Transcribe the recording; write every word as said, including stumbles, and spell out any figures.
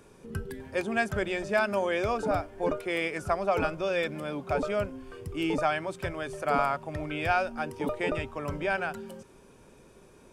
Es una experiencia novedosa porque estamos hablando de etnoeducación y sabemos que nuestra comunidad antioqueña y colombiana